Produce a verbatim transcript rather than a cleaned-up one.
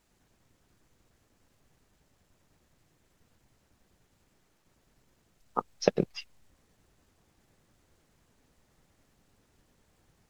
Ah, senti.